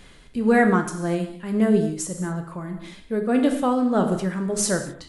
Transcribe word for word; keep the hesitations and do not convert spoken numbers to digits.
"Beware, Montalais, I know you," said Malicorne. "You are going to fall in love with your humble servant.